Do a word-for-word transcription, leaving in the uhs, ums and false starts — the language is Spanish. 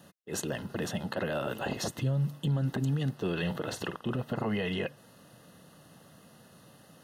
es la empresa encargada de la gestión y mantenimiento de la infraestructura ferroviaria